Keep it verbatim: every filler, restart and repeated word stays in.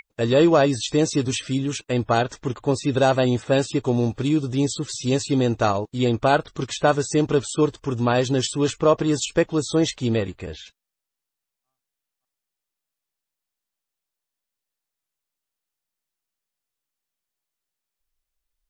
alheio à existência dos filhos, em parte porque considerava a infância como um período de insuficiência mental, e em parte porque estava sempre absorto por demais nas suas próprias especulações quiméricas.